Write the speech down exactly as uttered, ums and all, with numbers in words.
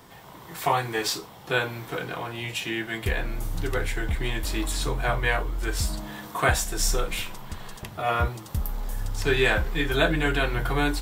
find this, then putting it on YouTube and getting the retro community to sort of help me out with this quest as such. Um, so yeah, either let me know down in the comments